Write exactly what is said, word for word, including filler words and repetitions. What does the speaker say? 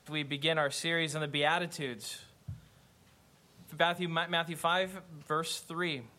We begin our series on the Beatitudes. Matthew, Matthew five, verse three.